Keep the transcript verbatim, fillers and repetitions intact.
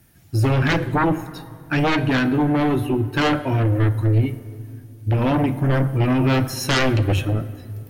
زاهد گفت اگر گندم ما را زودتر آرد کنی دعا میکنم الاغت سنگ بشود.